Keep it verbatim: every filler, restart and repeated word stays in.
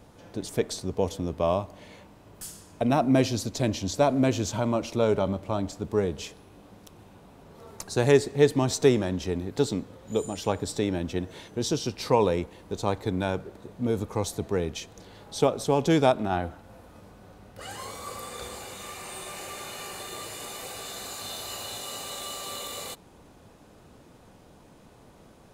that's fixed to the bottom of the bar, and that measures the tension. So that measures how much load I'm applying to the bridge. So here's, here's my steam engine. It doesn't look much like a steam engine, but it's just a trolley that I can uh, move across the bridge. So, so I'll do that now.